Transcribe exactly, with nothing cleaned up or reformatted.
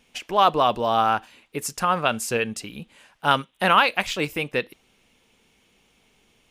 blah, blah, blah. It's a time of uncertainty. Um, and I actually think that